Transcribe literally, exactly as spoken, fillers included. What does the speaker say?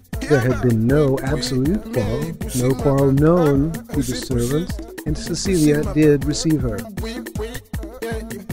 There had been no absolute quarrel, no quarrel known to the servants, and Cecilia did receive her.